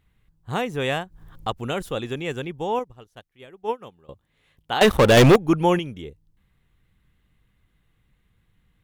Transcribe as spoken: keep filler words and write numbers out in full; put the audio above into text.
High Jaya, আপোনাৰ ছোৱালীজনী এজনী বৰ ভাল ছাত্ৰী আৰু বৰ নম্ৰ। তাই সদায় মোক গুড মৰ্ণিং দিয়ে।